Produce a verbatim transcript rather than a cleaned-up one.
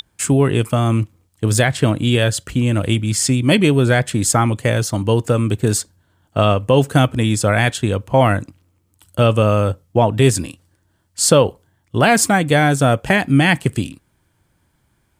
sure if um it was actually on E S P N or A B C. Maybe it was actually simulcast on both of them because uh, both companies are actually a part of uh, Walt Disney. So last night, guys, uh, Pat McAfee